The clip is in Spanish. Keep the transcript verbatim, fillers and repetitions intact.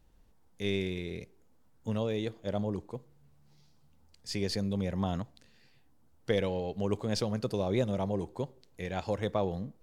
Eh, uno de ellos era Molusco. Sigue siendo mi hermano. Pero Molusco en ese momento todavía no era Molusco. Era Jorge Pavón.